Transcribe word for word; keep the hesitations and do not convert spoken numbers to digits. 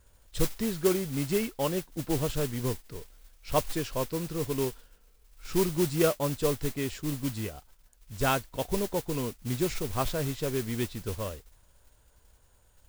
ছত্তিশগড়ী নিজেই অনেক উপভাষায় বিভক্ত। সবচেয়ে স্বতন্ত্র হল সুরগুজিয়া অঞ্চল থেকে সুরগুজিয়া, যা কখনও কখনও নিজস্ব ভাষা হিসাবে বিবেচিত হয়।